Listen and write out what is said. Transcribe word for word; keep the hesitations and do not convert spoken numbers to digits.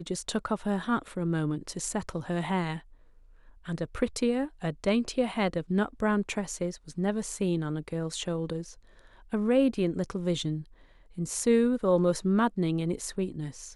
She just took off her hat for a moment to settle her hair, and a prettier, a daintier head of nut-brown tresses was never seen on a girl's shoulders, a radiant little vision, in sooth almost maddening in its sweetness.